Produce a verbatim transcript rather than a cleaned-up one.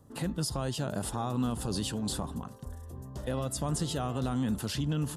Kenntnisreicher, erfahrener Versicherungsfachmann. Er war zwanzig Jahre lang in verschiedenen